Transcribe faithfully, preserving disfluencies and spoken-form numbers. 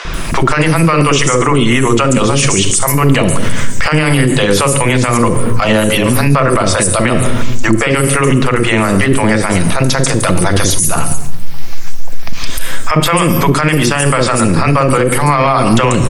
북한이 한반도 시각으로 이일 오전 여섯 시 오십삼 분경 평양 일대에서 동해상으로 아이알비엠 한 발을 발사했다며 육백여 킬로미터를 비행한 뒤 동해상에 탄착했다고 밝혔습니다. 합참은 북한의 미사일 발사는 한반도의 평화와 안정을